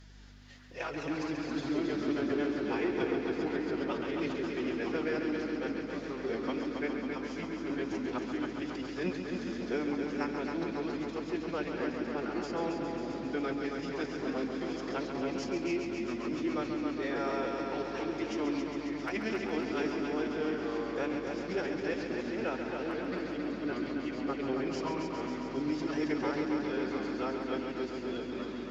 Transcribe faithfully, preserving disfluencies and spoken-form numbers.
Ja, also so ist die Diskussion jetzt so eine ganze Weile und das ist jetzt immer einig, dass wir hier besser werden müssen, man so konsequent und abschieben für Menschen, die absolut wichtig sind. Ähm, das sagt man so, man muss sich trotzdem immer den Einzelfall anschauen. Und wenn man hier sieht, dass es um einen psychisch kranken Menschen geht, um jemanden, der auch eigentlich schon freiwillig ausreisen wollte, dann ist es wieder ein Selbstverständler. Deswegen muss man natürlich jedes Mal genau hinschauen und nicht allgemein äh, sozusagen das